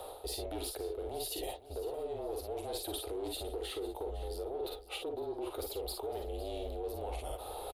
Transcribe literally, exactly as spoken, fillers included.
Симбирское поместье давало ему возможность устроить небольшой конный завод, что было бы в Костромском имении невозможно.